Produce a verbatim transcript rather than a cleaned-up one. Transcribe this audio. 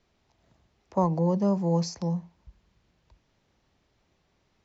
погода в осло